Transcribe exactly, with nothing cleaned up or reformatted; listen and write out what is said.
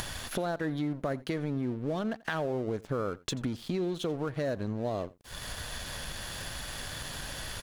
flatter you by giving you one hour with her to be heels over head in love.